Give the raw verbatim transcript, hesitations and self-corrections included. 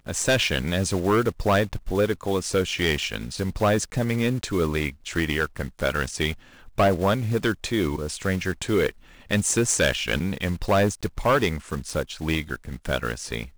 Accession as a word applied to political associations implies coming into a league, treaty, or confederacy by one hitherto a stranger to it, and secession implies departing from such league or confederacy.